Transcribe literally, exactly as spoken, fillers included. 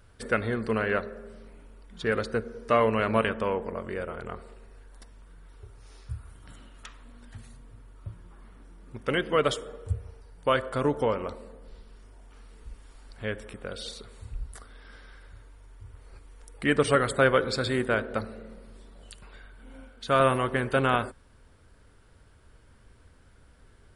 Kristian Hiltunen ja siellä sitten Tauno ja Marja Toukola vieraina. Mutta nyt voitaisiin vaikka rukoilla hetki tässä. Kiitos rakas taivaan Isä siitä, että saadaan oikein tänään